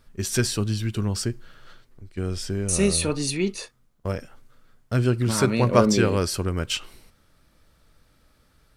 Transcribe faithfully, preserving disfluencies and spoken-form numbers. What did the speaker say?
et seize sur dix-huit au lancer. Donc, euh, c'est, seize euh... sur dix-huit Ouais. un virgule sept ah, points par ouais, tir mais... sur le match.